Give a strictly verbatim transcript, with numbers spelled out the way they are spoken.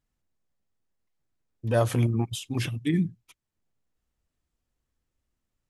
ده في المشاهدين.